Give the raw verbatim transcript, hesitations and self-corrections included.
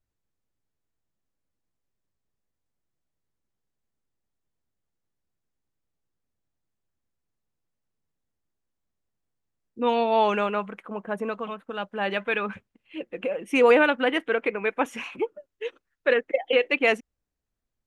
No, no, no, porque como casi no conozco la playa, pero que- si voy a la playa espero que no me pase. Pero es que hay gente que hace.